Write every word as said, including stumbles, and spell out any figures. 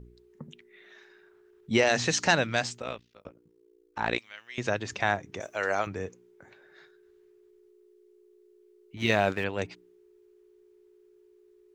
Yeah, it's just kind of messed up. But adding memories, I just can't get around it. Yeah, they're like